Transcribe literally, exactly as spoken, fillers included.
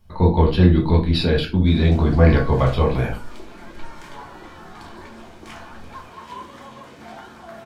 Europako Kontseiluko Giza Eskubideen Goi Mailako Batzordea.